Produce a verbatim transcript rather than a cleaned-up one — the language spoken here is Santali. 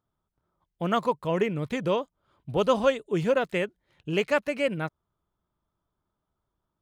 ᱚᱱᱟ ᱠᱚ ᱠᱟᱹᱣᱰᱤ ᱱᱚᱛᱷᱤ ᱫᱚ ᱵᱚᱫᱦᱚᱭ ᱩᱭᱦᱟᱹᱨ ᱟᱛᱮᱫ ᱞᱮᱠᱟᱛᱮᱜᱮ ᱱᱟᱥᱮ